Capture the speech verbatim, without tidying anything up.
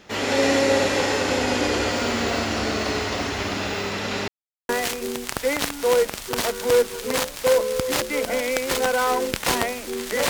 This so it's a twist, so you hang around time.